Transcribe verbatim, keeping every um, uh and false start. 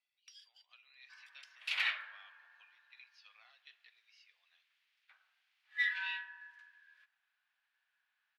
all'Università San Baku con l'indirizzo radio e televisione.